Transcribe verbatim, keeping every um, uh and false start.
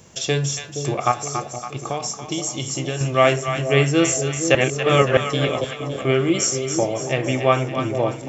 questions to ask, because this incident raises several variety of queries for everyone involved.